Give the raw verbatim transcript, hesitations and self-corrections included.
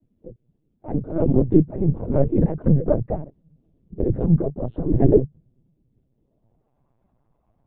ତାଙ୍କର ମୁଦି ପାଇଁ ଭଲ ହୀରା ଖଣ୍ଡେ ଦରକାର। ବେଗମଙ୍କ ପସନ୍ଦ ହେଲେ